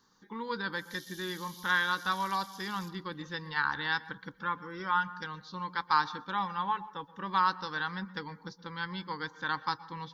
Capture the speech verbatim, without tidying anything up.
Conclude perché ti devi comprare la tavolozza. Io non dico disegnare, eh, perché proprio io anche non sono capace, però una volta ho provato veramente con questo mio amico che si era fatto uno